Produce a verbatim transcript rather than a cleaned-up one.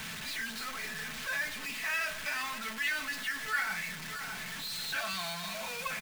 Mister Zoe, in fact, we have found the real Mister Brian. So...